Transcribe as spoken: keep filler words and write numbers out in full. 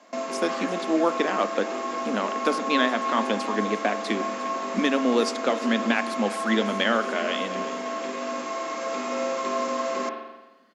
It's that humans will work it out, but, you know, it doesn't mean I have confidence we're going to get back to minimalist government, maximal freedom America in